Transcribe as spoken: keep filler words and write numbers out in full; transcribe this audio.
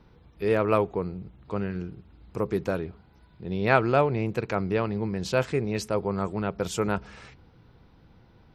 he hablado con, con el propietario. Ni he hablado, ni he intercambiado ningún mensaje, ni he estado con alguna persona